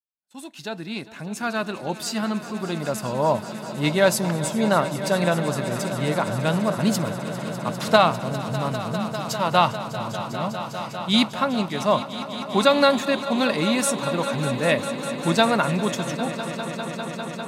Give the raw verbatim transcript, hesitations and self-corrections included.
소속 기자들이 당사자들 없이 하는 프로그램이라서 얘기할 수 있는 수위나 입장이라는 것에 대해서 이해가 안 가는 건 아니지만 아프다라는 것만으로는 구차하다. 이팡님께서 고장난 휴대폰을 에이에스 받으러 갔는데 고장은 안 고쳐주고